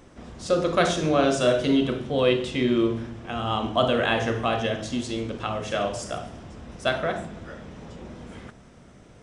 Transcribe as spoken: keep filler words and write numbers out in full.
So the question was, uh, can you deploy to um, other Azure projects using the PowerShell stuff? Is that correct?